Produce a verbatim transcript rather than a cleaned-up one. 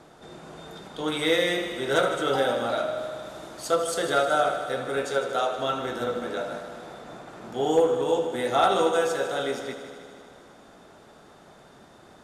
तो ये विदर्भ जो है हमारा सबसे ज़्यादा टेम्परेचर तापमान विदर्भ में ज़्यादा है। वो लोग बेहाल हो गए सैंतालीस डिग्री